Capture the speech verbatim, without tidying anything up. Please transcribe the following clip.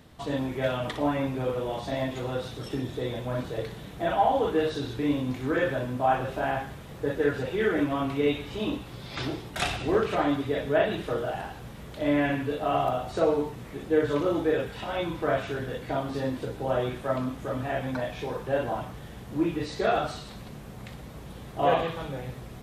And we get on a plane, go to Los Angeles for Tuesday and Wednesday. And all of this is being driven by the fact that there's a hearing on the eighteenth. We're trying to get ready for that. And uh, so there's a little bit of time pressure that comes into play from, from having that short deadline. We discussed... Uh,